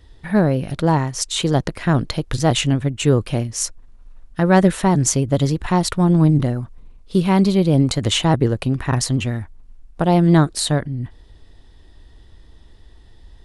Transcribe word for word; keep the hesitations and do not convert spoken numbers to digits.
Hurry, at last, she let the Count take possession of her jewel case. I rather fancied that as he passed one window, he handed it in to the shabby-looking passenger, but I am not certain.